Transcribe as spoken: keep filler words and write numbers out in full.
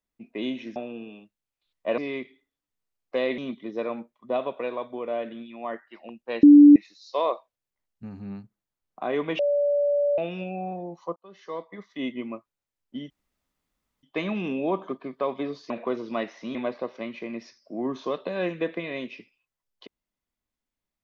pages, um, era simples, era, dava para elaborar ali em um arquivo, um P S só. Uhum. Aí eu mexi com o Photoshop e o Figma. E tem um outro que talvez sejam coisas mais simples, mais pra frente aí nesse curso, ou até independente,